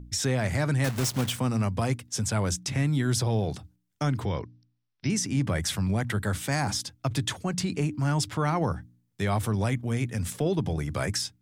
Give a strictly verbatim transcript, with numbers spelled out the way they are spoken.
say I haven't had this much fun on a bike since I was ten years old, unquote. These e-bikes from Lectric are fast, up to twenty-eight miles per hour. They offer lightweight and foldable e-bikes,